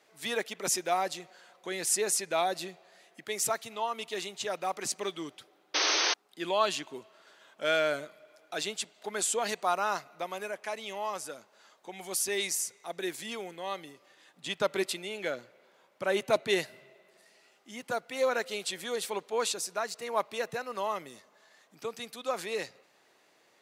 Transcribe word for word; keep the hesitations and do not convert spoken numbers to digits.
vir aqui para a cidade, conhecer a cidade e pensar que nome que a gente ia dar para esse produto. E lógico, é, a gente começou a reparar da maneira carinhosa como vocês abreviam o nome de Itapetininga para Itapê. E Itapê, a hora que a gente viu, a gente falou, poxa, a cidade tem o A P até no nome, então tem tudo a ver.